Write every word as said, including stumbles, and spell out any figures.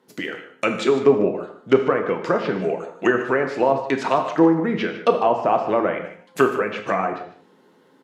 Beer. Until the war, the Franco-Prussian War, where France lost its hops-growing region of Alsace-Lorraine for French pride.